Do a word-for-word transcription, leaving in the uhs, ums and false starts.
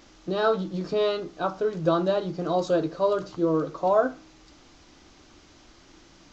Now you can, after you've done that, you can also add a color to your car.